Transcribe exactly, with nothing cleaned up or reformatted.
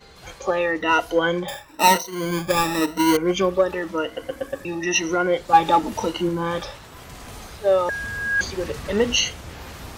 player.blend. Also, you download the original Blender, but you just run it by double clicking that. So, you go to image,